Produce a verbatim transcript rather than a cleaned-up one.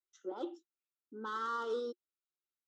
Shrek, mas